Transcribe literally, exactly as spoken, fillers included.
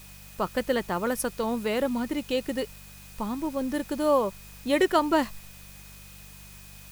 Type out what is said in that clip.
பக்கத்துல தவள சத்தம் வேற மாதிரி கேக்குது. பாம்பு வந்திருக்குதோ? எடு கம்ப.